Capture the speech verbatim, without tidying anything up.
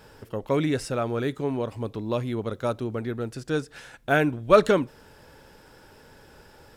Qawli, assalamu alaikum wa rahmatullahi wa barakatuh, my dear brothers and sisters, and welcome